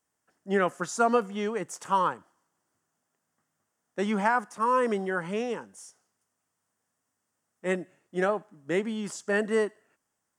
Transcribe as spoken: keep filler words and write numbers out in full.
you know, for some of you, it's time. That you have time in your hands. And, you know, maybe you spend it